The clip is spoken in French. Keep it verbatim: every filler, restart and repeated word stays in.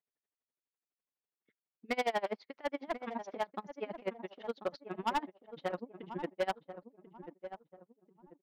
Mais euh, est-ce que tu as déjà commencé à penser à quelque chose? Parce que moi, j'avoue que je le perds, j'avoue que je le perds, j'avoue que je le perds.